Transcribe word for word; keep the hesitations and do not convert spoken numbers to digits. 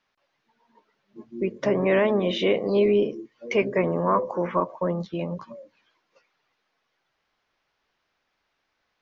bitanyuranyije n ibiteganywa kuva ku ngingo